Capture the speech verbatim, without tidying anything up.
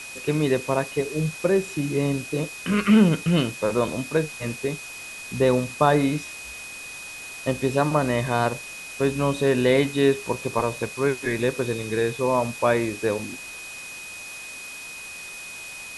Es que mire, para que un presidente, perdón, un presidente de un país empiece a manejar, pues no sé, leyes, porque para usted prohibirle pues el ingreso a un país de un